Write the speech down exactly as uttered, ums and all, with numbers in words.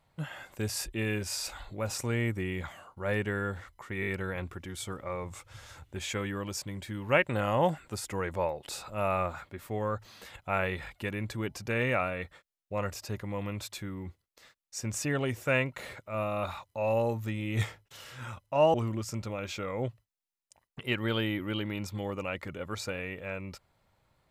This is Wesley, the writer, creator, and producer of the show you are listening to right now, The Story Vault. Uh, before I get into it today, I wanted to take a moment to sincerely thank uh, all the all who listen to my show. It really, really means more than I could ever say, and